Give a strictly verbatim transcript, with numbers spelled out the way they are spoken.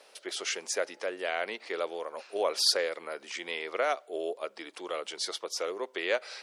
spesso scienziati italiani che lavorano o al CERN di Ginevra o addirittura all'Agenzia Spaziale Europea